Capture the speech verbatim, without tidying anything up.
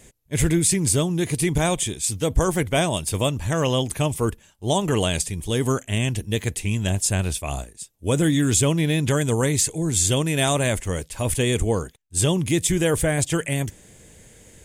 Introducing Zone Nicotine Pouches, the perfect balance of unparalleled comfort, longer-lasting flavor, and nicotine that satisfies. Whether you're zoning in during the race or zoning out after a tough day at work, Zone gets you there faster and